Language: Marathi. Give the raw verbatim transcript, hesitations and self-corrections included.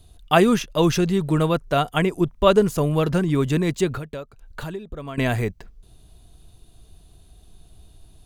आयुष औषधी गुणवत्ता आणि उत्पादन संवर्धन योजनेचे घटक खालीलप्रमाणे आहेत.